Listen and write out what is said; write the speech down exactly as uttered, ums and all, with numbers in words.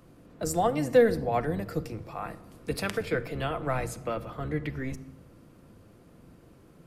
As long as there is water in a cooking pot, the temperature cannot rise above one hundred degrees.